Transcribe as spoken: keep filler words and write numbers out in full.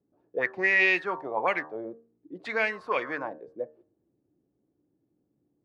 えー、経営状況が悪いという一概にそうは言えないんですね。